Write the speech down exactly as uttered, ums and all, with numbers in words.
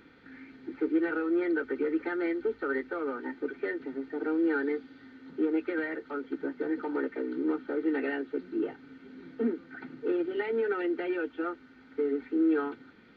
se viene reuniendo periódicamente y sobre todo las urgencias de esas reuniones tiene que ver con situaciones como la que vivimos hoy de una gran sequía. En el año noventa y ocho se definió